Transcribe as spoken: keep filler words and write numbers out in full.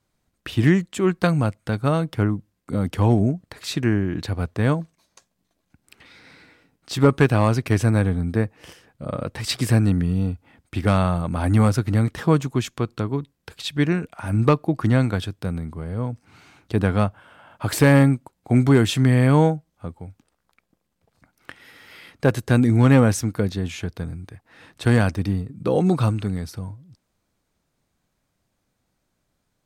비를 쫄딱 맞다가 결, 어, 겨우 택시를 잡았대요. 집 앞에 다 와서 계산하려는데 어, 택시기사님이 비가 많이 와서 그냥 태워주고 싶었다고 택시비를 안 받고 그냥 가셨다는 거예요. 게다가 학생 공부 열심히 해요 하고 따뜻한 응원의 말씀까지 해주셨다는데 저희 아들이 너무 감동해서